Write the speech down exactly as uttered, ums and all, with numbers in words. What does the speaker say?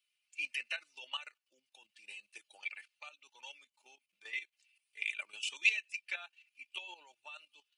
intentar domar un continente con el respaldo económico de eh, la Unión Soviética y todos los bandos